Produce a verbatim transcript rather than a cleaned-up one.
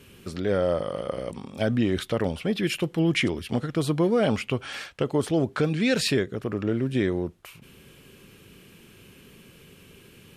для обеих сторон. Смотрите, ведь что получилось. Мы как-то забываем, что такое слово «конверсия», которое для людей вот